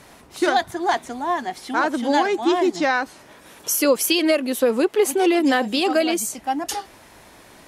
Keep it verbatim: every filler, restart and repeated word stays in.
Все, цела, цела она, все, отбой, все тихий час. Все, все энергию свою выплеснули, набегались.